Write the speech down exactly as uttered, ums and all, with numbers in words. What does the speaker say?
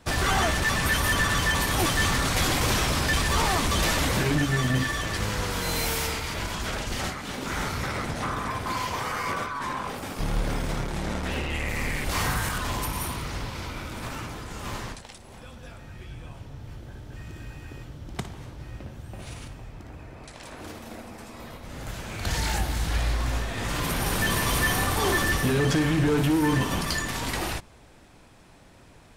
Я тебе видео